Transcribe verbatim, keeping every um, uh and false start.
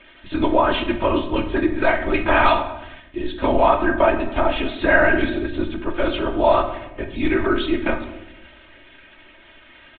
So the Washington Post looks at exactly how. It is co-authored by Natasha Sarin, who's an assistant professor of law at the University of Pennsylvania.